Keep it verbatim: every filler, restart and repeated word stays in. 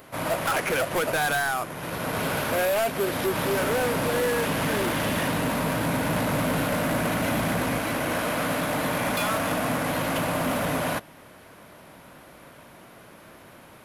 I could have put that out. Hey, I just did it right there.